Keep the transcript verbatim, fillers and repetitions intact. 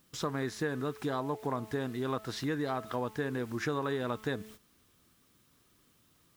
samayseen dadkii aad la kulanteen iyo la tashiyadii aad qabateen ee bulshada la yeelateen